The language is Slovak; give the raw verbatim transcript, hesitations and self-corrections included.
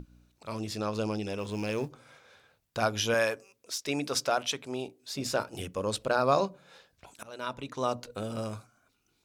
a oni si navzájom ani nerozumejú. Takže s týmito starčekmi si sa neporozprával, ale napríklad uh,